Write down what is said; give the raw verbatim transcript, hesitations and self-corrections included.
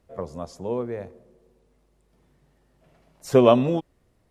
празднословие, целомудрие,